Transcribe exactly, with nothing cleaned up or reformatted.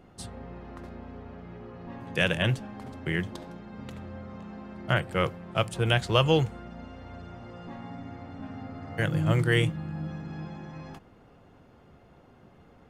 Dead end? Weird. Alright, go up to the next level. Apparently hungry.